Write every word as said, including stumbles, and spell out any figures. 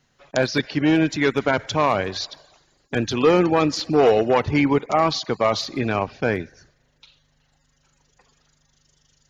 as the community of the baptized, and to learn once more what he would ask of us in our faith.